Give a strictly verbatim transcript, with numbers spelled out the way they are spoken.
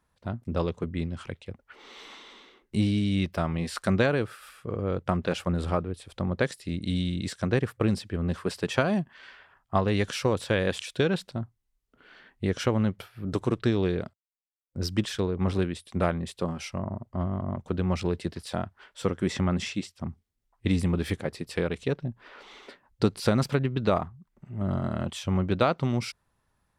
так? Далекобійних ракет. І там іскандерів, там теж вони згадуються в тому тексті, і іскандерів, в принципі, в них вистачає, але якщо це ес чотириста, якщо вони б докрутили, збільшили можливість, дальність того, що куди може летіти ця сорок вісім ен шість, там різні модифікації цієї ракети, то це насправді біда. Чому біда? Тому що